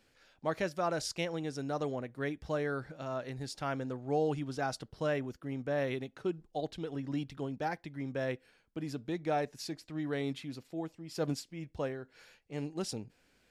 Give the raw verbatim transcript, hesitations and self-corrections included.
Marquez Valdes-Scantling is another one, a great player uh, in his time and the role he was asked to play with Green Bay, and it could ultimately lead to going back to Green Bay, but he's a big guy at the six three range. He was a four three seven speed player, and listen,